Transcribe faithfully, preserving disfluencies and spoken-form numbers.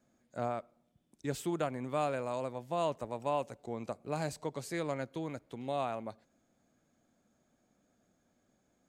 ää, ja Sudanin välillä oleva valtava valtakunta, lähes koko silloinen tunnettu maailma,